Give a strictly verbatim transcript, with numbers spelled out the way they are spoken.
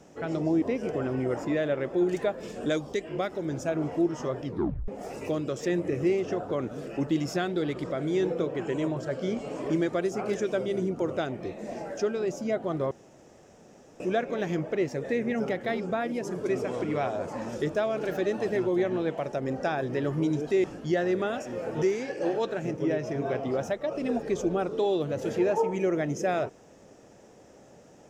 Trabajando muy bien con la Universidad de la República, la U T E C va a comenzar un curso aquí con docentes de ellos, con, utilizando el equipamiento que tenemos aquí, y me parece que eso también es importante. Yo lo decía cuando con las empresas. Ustedes vieron que acá hay varias empresas privadas. Estaban referentes del gobierno departamental, de los ministerios y además de otras entidades educativas. Acá tenemos que sumar todos, la sociedad civil organizada.